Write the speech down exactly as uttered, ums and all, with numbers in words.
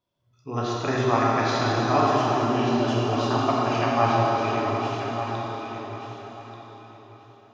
Les tres barques centrals es podien desplaçar per deixar pas als exteriors.